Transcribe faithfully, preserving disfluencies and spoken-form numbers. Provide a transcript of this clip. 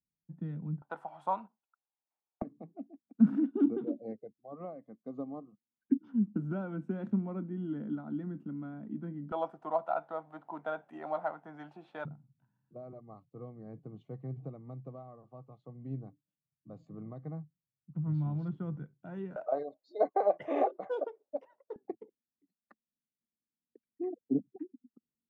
وأنت بترفع حصان؟ تصدق هي كانت مرّة، هي كانت كذا مرّة. بس لأ، بس هي آخر مرّة دي ال اللي علّمت لمّا إيدك اتجلطت ورُحت قعدت بقى في بيتكم تلات أيام ولا حاجة ما تنزلش الشارع. لا، لأ، مع احترامي يعني أنت مش فاكر أنت لمّا أنت بقى رفعت حصان بينا بس بالمكنة؟ في مش المعمورة مش الشاطئ، أيوه. أيوه